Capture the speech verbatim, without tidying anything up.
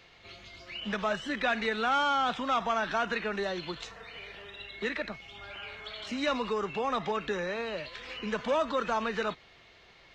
இந்த பஸ்ஸுக்காண்டி எல்லாம் சூனாப்பா நான் காத்திருக்க வேண்டியது ஆகி போச்சு. இருக்கட்டும், சிஎம்முக்கு ஒரு போனை போட்டு இந்த போக்குவரத்து அமைச்சரை